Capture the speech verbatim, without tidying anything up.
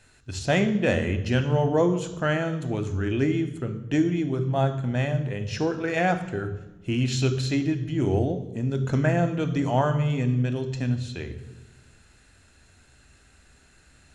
The same day, General Rosecrans was relieved from duty with my command, and shortly after, he succeeded Buell in the command of the army in Middle Tennessee.